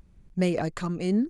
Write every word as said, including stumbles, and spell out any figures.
May I come in?